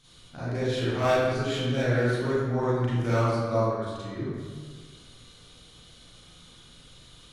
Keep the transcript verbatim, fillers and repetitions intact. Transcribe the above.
I guess your high position there is worth more than two thousand dollars to you.